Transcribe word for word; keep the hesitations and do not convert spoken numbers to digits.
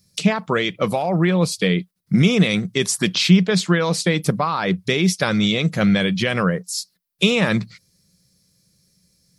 cap rate of all real estate, meaning it's the cheapest real estate to buy based on the income that it generates. And